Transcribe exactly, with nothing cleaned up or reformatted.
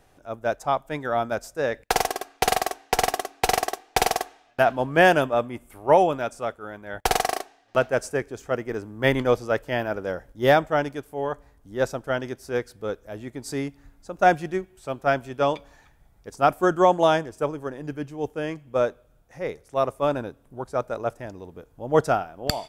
of that top finger on that stick, that momentum of me throwing that sucker in there, let that stick just try to get as many notes as I can out of there. Yeah, I'm trying to get four. Yes, I'm trying to get six, but as you can see, sometimes you do, sometimes you don't. It's not for a drum line. It's definitely for an individual thing, but hey, it's a lot of fun, and it works out that left hand a little bit. One more time. One.